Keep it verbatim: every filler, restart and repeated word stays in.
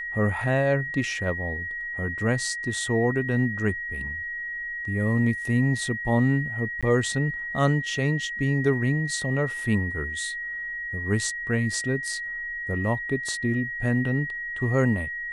her hair dishevelled, her dress disordered and dripping, the only things upon her person unchanged being the rings on her fingers, the wrist bracelets, the locket still pendant to her neck.